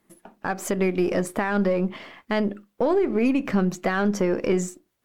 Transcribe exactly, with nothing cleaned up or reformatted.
absolutely astounding. And all it really comes down to is